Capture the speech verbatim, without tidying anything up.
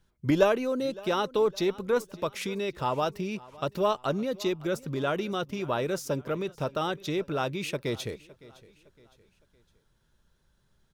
બિલાડીઓને ક્યાં તો ચેપગ્રસ્ત પક્ષીને ખાવાથી અથવા અન્ય ચેપગ્રસ્ત બિલાડીમાંથી વાયરસ સંક્રમિત થતાં ચેપ લાગી શકે છે.